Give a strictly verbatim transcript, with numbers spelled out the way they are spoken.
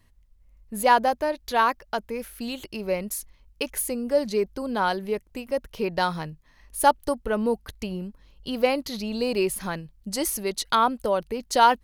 ਜ਼ਿਆਦਾਤਰ ਟਰੈਕ ਅਤੇ field events ਇੱਕ ਸਿੰਗਲ ਜੇਤੂ ਨਾਲ ਵਿਅਕਤੀਗਤ ਖੇਡਾਂ ਹਨ, ਸਭ ਤੋਂ ਪ੍ਰਮੁੱਖ ਟੀਮ ਇਵੈਂਟ ਰੀਲੇਅ ਰੇਸ ਹਨ, ਜਿਸ ਵਿੱਚ ਆਮ ਤੌਰ 'ਤੇ ਚਾਰ